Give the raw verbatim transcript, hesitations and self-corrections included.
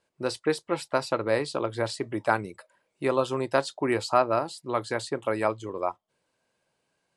Després prestà serveis a l'exèrcit britànic i a les unitats cuirassades de l'Exèrcit Reial Jordà.